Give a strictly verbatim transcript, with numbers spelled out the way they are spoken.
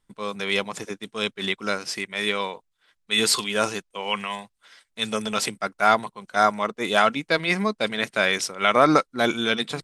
tiempo donde veíamos este tipo de películas así medio, medio subidas de tono, en donde nos impactábamos con cada muerte. Y ahorita mismo también está eso. La verdad lo, la- lo han hecho